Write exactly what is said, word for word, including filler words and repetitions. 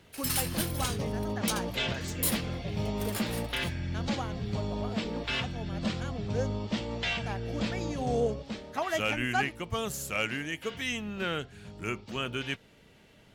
คุณไปครึ่งวันเลยนะตั้งแต่บ่ายจนถึงเย็นนะเมื่อวานมีคนบอกว่าเออมีลูกค้าโทรมาตอนห้าโมงครึ่งแต่คุณไม่อยู่เขาเลย Salut les copains, salut les copines. Le point de départ